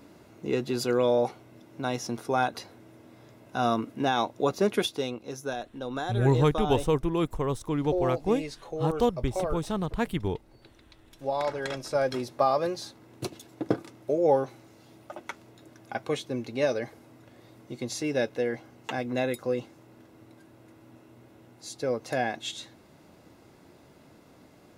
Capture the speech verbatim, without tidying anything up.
The edges are all nice and flat. Um, now, what's interesting is that no matter if I pull these cores apart while they're inside these bobbins, or I push them together, you can see that they're magnetically still attached.